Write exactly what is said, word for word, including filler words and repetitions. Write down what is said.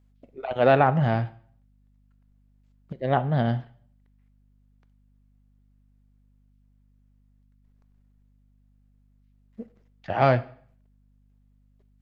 Là người ta làm đó hả? Người ta làm đó hả? Trời ơi.